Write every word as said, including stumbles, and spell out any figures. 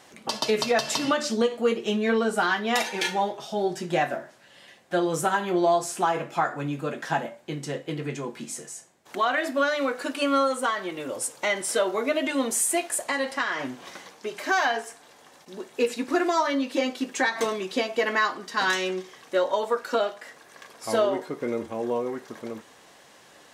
If you have too much liquid in your lasagna, it won't hold together. The lasagna will all slide apart when you go to cut it into individual pieces. Water's boiling, we're cooking the lasagna noodles. And so we're gonna do them six at a time, because if you put them all in, you can't keep track of them, you can't get them out in time, they'll overcook. How so, are we cooking them? How long are we cooking them?